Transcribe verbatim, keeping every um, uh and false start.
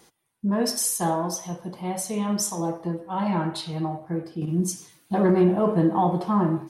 Most cells have potassium-selective ion channel proteins that remain open all the time.